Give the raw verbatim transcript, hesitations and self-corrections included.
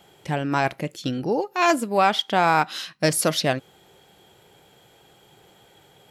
marketingu, a zwłaszcza social